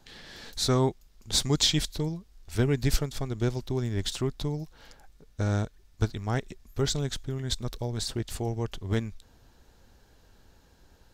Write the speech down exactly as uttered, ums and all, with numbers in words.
So the smooth shift tool, very different from the bevel tool and the extrude tool, uh, but in my personal experience not always straightforward when